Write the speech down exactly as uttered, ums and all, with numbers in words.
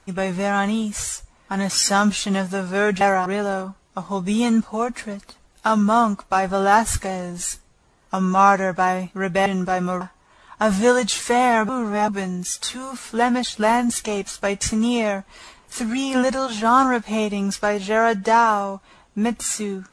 by Veronese, an Assumption of the Virgin Arillo, a Holbein portrait, a Monk by Velasquez, a Martyr by Rebellion by Marat, a Village Fair by Rubens, two Flemish landscapes by Teniers, three little genre paintings by Gerard Dow, Metsu,